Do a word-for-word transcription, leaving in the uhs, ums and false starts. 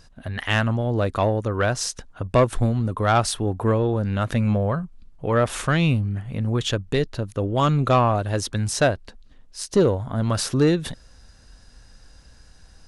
an animal like all the rest, above whom the grass will grow and nothing more? Or a frame in which a bit of the one God has been set? Still I must live